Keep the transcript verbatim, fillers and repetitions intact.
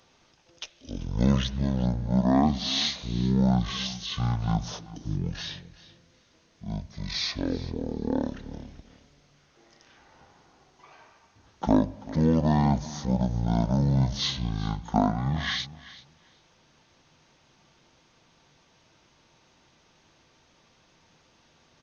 Нужно выбирать свой стиль и вкус. Это самое важное. Которые формируют синдикалист,